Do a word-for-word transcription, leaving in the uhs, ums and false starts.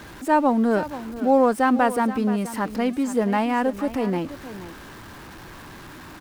जाबावनो बर' जाम्बा जाम्बिनि सात्राय बिजिरनाय आरो फोथायनाय.